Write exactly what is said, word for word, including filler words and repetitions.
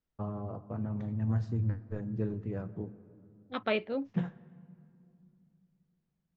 eee, apa namanya, masih ngeganjel di aku. Apa itu?